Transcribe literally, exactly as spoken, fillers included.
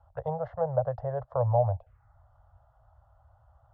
The Englishman meditated for a moment.